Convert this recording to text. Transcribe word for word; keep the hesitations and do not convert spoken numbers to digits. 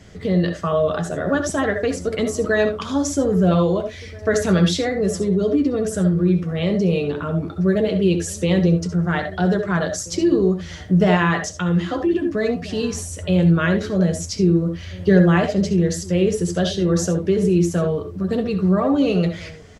You can follow us at our website or Facebook, Instagram. Also, though, first time I'm sharing this, we will be doing some rebranding. Um, we're going to be expanding to provide other products too that um, help you to bring peace and mindfulness to your life and to your space, especially we're so busy. So we're going to be growing